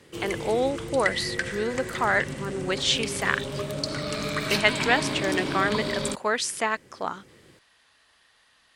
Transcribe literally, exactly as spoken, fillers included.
An old horse drew the cart on which she sat. They had dressed her in a garment of coarse sackcloth.